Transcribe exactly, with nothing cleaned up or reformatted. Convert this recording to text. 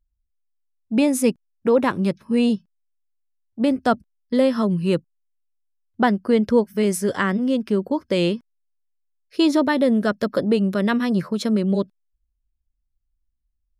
Biên dịch Đỗ Đặng Nhật Huy. Biên tập Lê Hồng Hiệp. Bản quyền thuộc về dự án nghiên cứu quốc tế. Khi Joe Biden gặp Tập Cận Bình vào năm hai nghìn không trăm mười một,